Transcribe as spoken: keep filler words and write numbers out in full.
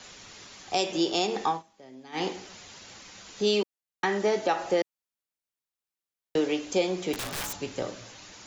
At the end of the night, he was under doctor's to return to the hospital.